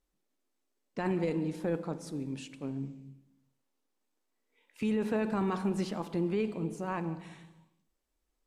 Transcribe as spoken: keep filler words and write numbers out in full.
Dann werden die Völker zu ihm strömen. Viele Völker machen sich auf den Weg und sagen,